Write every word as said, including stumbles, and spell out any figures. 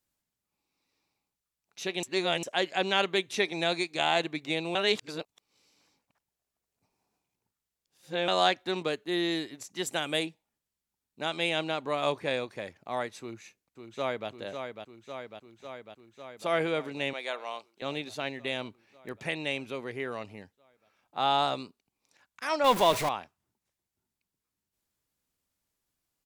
Chicken nuggets. I, I'm not a big chicken nugget guy to begin with. I like them, but it's just not me. Not me. I'm not bro. Okay, okay. All right, swoosh. swoosh. Sorry about swoosh. that. Sorry about. Swoosh. Sorry about. Swoosh. Sorry about. Swoosh. Sorry about. Sorry, whoever's name I got wrong. Y'all need to sign your damn your pen names over here on here. Um, I don't know if I'll try.